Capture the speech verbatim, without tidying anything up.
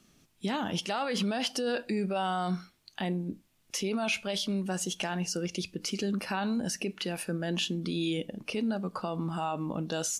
Ja, ich glaube, ich möchte über ein Thema sprechen, was ich gar nicht so richtig betiteln kann. Es gibt ja für Menschen, die Kinder bekommen haben und das